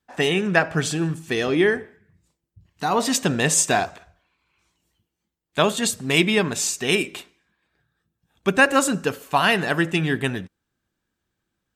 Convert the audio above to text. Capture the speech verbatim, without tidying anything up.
thing, that presumed failure, that was just a misstep. That was just maybe a mistake. But that doesn't define everything you're going to do.